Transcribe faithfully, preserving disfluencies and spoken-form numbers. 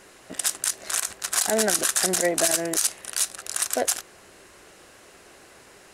I'm not, I'm very bad at it. But